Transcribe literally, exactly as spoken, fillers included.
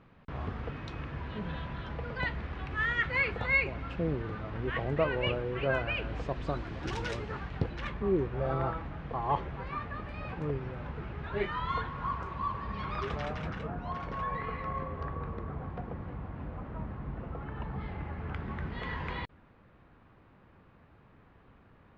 沖完涼要講得喎，你真係濕身唔掂喎。咦，靚啊！嚇！哎呀！